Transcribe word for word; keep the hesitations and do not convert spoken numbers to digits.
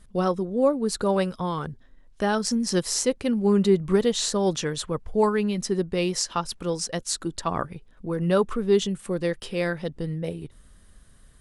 While the war was going on, thousands of sick and wounded British soldiers were pouring into the base hospitals at Scutari, where no provision for their care had been made.